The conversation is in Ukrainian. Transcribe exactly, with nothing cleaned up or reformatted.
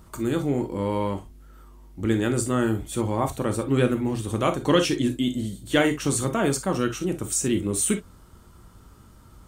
книгу. Блін, я не знаю цього автора, ну я не можу згадати. Коротше, і, і, і я якщо згадаю, я скажу, якщо ні, то все рівно. Суть